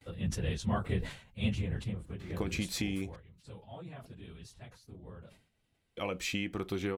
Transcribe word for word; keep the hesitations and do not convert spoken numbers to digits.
in today's market. Angie and her team have put together končící so all you have to do is text the word a lepší, protože